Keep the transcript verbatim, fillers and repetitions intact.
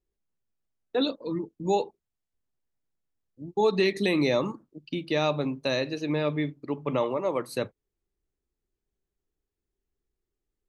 चलो वो वो देख लेंगे हम कि क्या बनता है। जैसे मैं अभी ग्रुप बनाऊंगा ना व्हाट्सएप।